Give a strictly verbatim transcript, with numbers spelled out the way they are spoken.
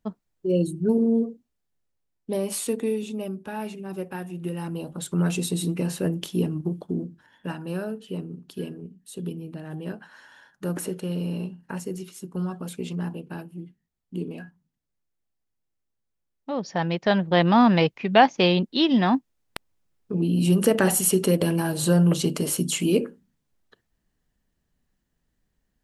les jours. Mais ce que je n'aime pas, je n'avais pas vu de la mer parce que moi, je suis une personne qui aime beaucoup la mer, qui aime, qui aime se baigner dans la mer. Donc, c'était assez difficile pour moi parce que je n'avais pas vu de mer. Oh, ça m'étonne vraiment, mais Cuba, c'est une île, non? Oui, je ne sais pas si c'était dans la zone où j'étais située.